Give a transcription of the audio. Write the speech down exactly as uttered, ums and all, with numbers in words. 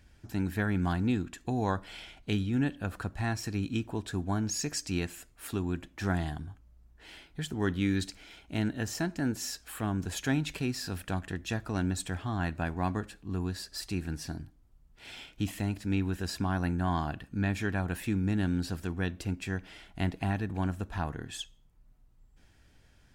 something very minute, or a unit of capacity equal to one sixtieth fluid dram. Here's the word used in a sentence from The Strange Case of Doctor Jekyll and Mister Hyde by Robert Louis Stevenson. He thanked me with a smiling nod, measured out a few minims of the red tincture, and added one of the powders.